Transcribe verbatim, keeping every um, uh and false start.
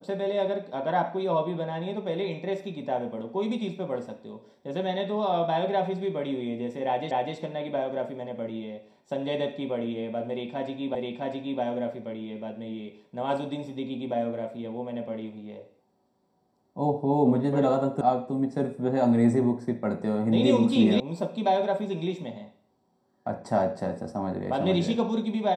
सबसे पहले अगर अगर आपको ये हॉबी बनानी है तो पहले इंटरेस्ट की किताबें पढ़ो, कोई भी चीज़ पे पढ़ सकते हो। जैसे मैंने तो बायोग्राफीज भी पढ़ी हुई है, जैसे राजेश राजेश खन्ना की बायोग्राफी मैंने पढ़ी है, संजय दत्त की पढ़ी है, बाद में रेखा जी की रेखा जी की बायोग्राफी पढ़ी है, बाद में ये नवाजुद्दीन सिद्दीकी की बायोग्राफी है वो मैंने पढ़ी हुई है। ओहो, मुझे तो लगा था आप तुम सिर्फ वैसे अंग्रेजी बुक्स ही पढ़ते हो। हिंदी नहीं, उनकी उन सबकी बायोग्राफीज इंग्लिश में है। अच्छा अच्छा अच्छा समझ गए। बाद में ऋषि कपूर की भी